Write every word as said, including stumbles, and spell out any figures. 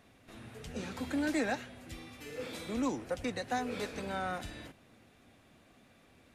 Eh, aku kenal dia lah. Dulu, tapi that time dia tengah